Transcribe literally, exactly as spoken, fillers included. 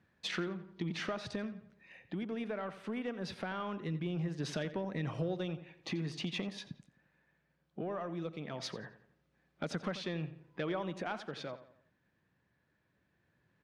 It's true. Do we trust him? Do we believe that our freedom is found in being his disciple, in holding to his teachings? Or are we looking elsewhere? That's a question that we all need to ask ourselves.